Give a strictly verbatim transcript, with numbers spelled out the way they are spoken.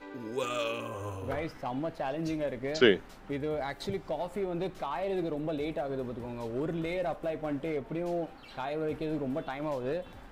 Guys செம்ம சேலஞ்சிங்கா இருக்கு. இது एक्चुअली காஃபி வந்து காயறதுக்கு ரொம்ப லேட் ஆகுது பாத்துக்கோங்க. ஒரு லேயர் அப்ளை பண்ணிட்டு எப்படியும் காய வைக்கிறதுக்கு ரொம்ப டைம் ஆகுது.